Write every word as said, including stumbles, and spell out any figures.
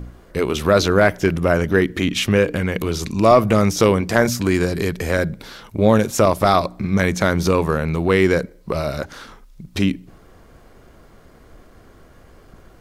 It was resurrected by the great Pete Schmidt, and it was loved on so intensely that it had worn itself out many times over. And the way that uh, Pete